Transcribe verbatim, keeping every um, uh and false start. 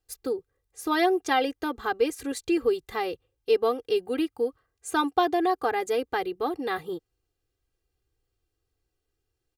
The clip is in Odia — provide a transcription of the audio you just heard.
ସ୍ତୁ ସ୍ୱୟଂଚାଳିତ ଭାବେ ସୃଷ୍ଟି ହୋଇଥାଏ ଏବଂ ଏଗୁଡ଼ିକୁ ସମ୍ପାଦନା କରାଯାଇପାରିବ ନାହିଁ ।